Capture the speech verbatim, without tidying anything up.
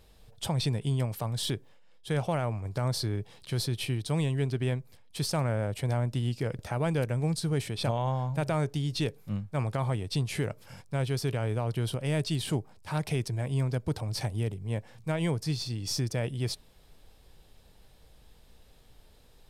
创新的应用方式。所以后来我们当时就是去中研院这边去上了全台湾第一个台湾的人工智慧学校，哦、那当时第一届，嗯，那我们刚好也进去了，那就是了解到就是说 A I 技术它可以怎么样应用在不同产业里面。那因为我自己是在 E S